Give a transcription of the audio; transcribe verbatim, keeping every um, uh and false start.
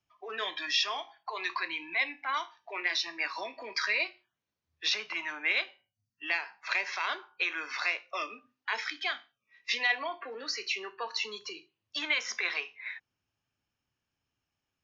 au nom de gens qu'on ne connaît même pas, qu'on n'a jamais rencontrés, j'ai dénommé la vraie femme et le vrai homme africain. Finalement, pour nous, c'est une opportunité inespérée